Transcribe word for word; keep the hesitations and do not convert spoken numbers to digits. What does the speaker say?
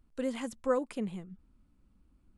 but it has broken him.